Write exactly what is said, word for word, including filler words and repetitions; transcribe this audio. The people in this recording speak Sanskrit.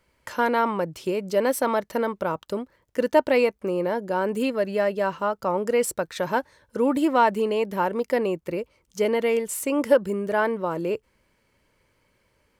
खानां मध्ये जनसमर्थनं प्राप्तुं कृतप्रयत्नेन गान्धी वर्यायाः काङ्ग्रेस् पक्षः रूढिवादिने धार्मिकनेत्रे जनरैल् सिङ्घ् भिन्द्रन्वाले